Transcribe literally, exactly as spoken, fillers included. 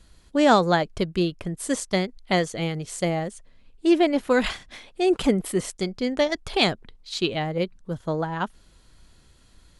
We all like to be consistent, as Annie says, even if we're inconsistent in the attempt, she added, with a laugh.